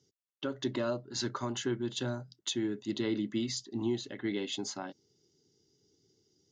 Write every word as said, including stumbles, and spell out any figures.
Doctor Gelb is a contributor to The Daily Beast, a news aggregation site.